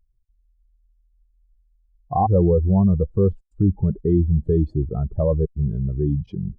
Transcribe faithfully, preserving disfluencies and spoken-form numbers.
Atta was one of the first frequent Asian faces on television in the region.